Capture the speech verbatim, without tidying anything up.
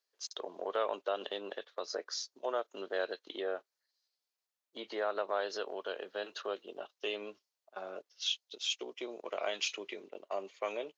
jetzt um, oder? Und dann in etwa sechs Monaten werdet ihr idealerweise oder eventuell, je nachdem, äh, das, das Studium oder ein Studium dann anfangen.